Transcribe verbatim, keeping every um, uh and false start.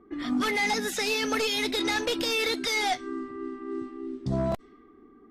உன்னால செய்ய முடியும், எனக்கு நம்பிக்கை இருக்கு.